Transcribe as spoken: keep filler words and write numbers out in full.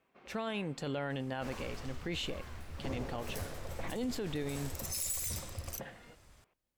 trying to learn and navigate and appreciate Kenyan culture, and in so doing,